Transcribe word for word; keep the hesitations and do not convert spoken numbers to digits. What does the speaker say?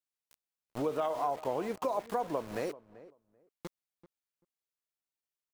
without alcohol, you've got a problem, mate.